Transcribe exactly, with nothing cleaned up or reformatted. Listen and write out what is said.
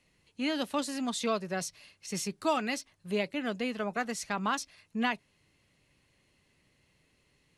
Είδε το φως της δημοσιότητας. Στις εικόνες διακρίνονται οι τρομοκράτες της Χαμάς να